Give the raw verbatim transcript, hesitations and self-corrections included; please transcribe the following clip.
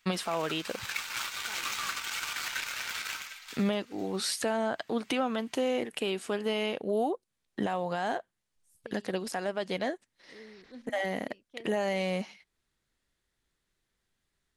mis favoritos. Me gusta, últimamente el que vi fue el de Wu, la abogada, la que le Sí. gustan las ballenas, Mm, la, sí, que la no. de,